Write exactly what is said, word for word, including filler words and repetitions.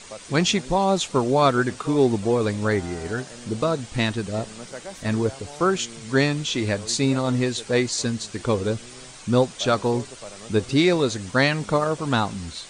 When she paused for water to cool the boiling radiator, the bug panted up, and with the first grin she had seen on his face since Dakota, Milt chuckled, "The teal is a grand car for mountains."